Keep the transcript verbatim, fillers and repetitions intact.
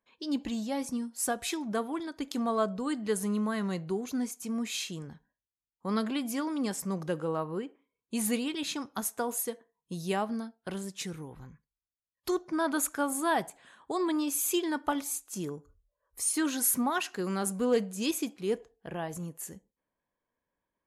и неприязнью сообщил довольно-таки молодой для занимаемой должности мужчина. Он оглядел меня с ног до головы и зрелищем остался явно разочарован. Тут, надо сказать, он мне сильно польстил. Все же с Машкой у нас было десять лет разницы.